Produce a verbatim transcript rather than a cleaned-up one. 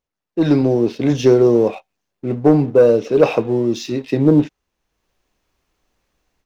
الموت، الجروح، البومبات، الحبوس في منف